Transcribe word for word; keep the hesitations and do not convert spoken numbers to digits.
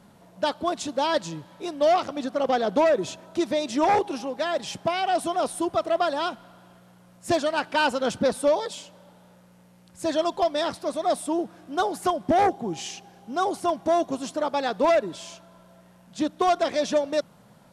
da quantidade enorme de trabalhadores que vêm de outros lugares para a Zona Sul para trabalhar, seja na casa das pessoas, seja no comércio da Zona Sul. Não são poucos, não são poucos os trabalhadores de toda a região metropolitana